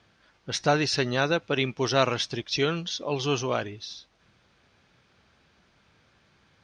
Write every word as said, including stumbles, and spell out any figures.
Està dissenyada per imposar restriccions als usuaris.